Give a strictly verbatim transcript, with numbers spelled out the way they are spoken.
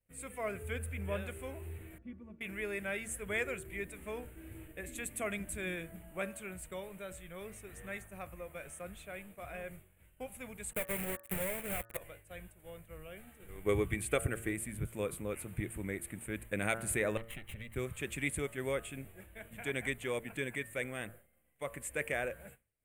So far the food's been wonderful, people have been really nice, the weather's beautiful. It's just turning to winter in Scotland, as you know, so it's nice to have a little bit of sunshine, but um, hopefully we'll discover more tomorrow. We have a little bit of time to wander around. Well, we've been stuffing our faces with lots and lots of beautiful Mexican food, and I have to say I love Chicharito. Chicharito, if you're watching, you're doing a good job, you're doing a good thing, man. Fucking stick at it.